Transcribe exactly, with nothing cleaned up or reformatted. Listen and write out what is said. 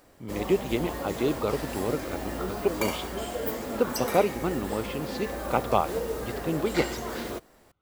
مےٚ دیُت ییٚمہِ عجٲیب گھرُک دورٕ کرنہٕ خٲطرٕ پونٛسہٕ، تہٕ بہٕ کرٕ یمن نمٲیشن سۭتۍ کتھ باتھ یتھ کٔنۍ بہٕ یژھہٕ۔